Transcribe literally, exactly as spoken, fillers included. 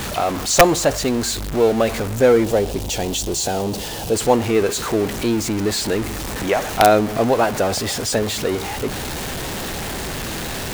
Um, some settings will make a very, very big change to the sound. There's one here that's called easy listening. Yep. Um, and what that does is essentially, it